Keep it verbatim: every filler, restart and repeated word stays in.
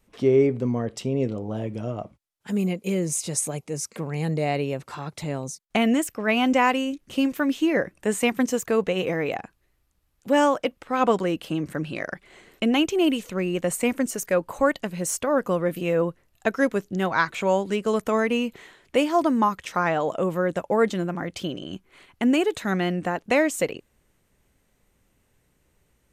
gave the martini the leg up. I mean, it is just like this granddaddy of cocktails. And this granddaddy came from here, the San Francisco Bay Area. Well, it probably came from here. In nineteen eighty-three, the San Francisco Court of Historical Review, a group with no actual legal authority, they held a mock trial over the origin of the martini, and they determined that their city,